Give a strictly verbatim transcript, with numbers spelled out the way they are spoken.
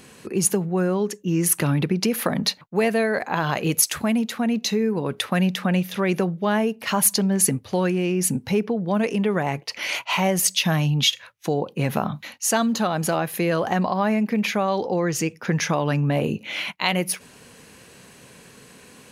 is the world is going to be different. Whether uh, it's twenty twenty-two or twenty twenty-three, the way customers, employees and people want to interact has changed forever. Sometimes I feel, am I in control or is it controlling me? And it's